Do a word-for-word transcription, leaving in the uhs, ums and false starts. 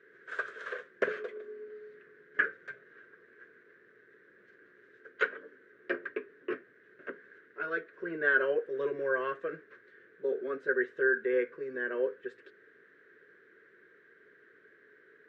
I like to clean that out a little more often. About once every third day I clean that out just to keep